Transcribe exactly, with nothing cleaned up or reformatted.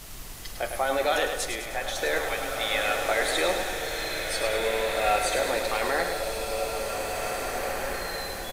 I finally got it to catch there with the uh, fire steel, so I will uh, start my timer.